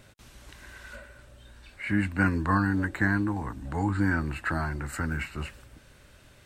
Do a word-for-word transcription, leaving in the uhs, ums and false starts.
She's been burning the candle at both ends trying to finish this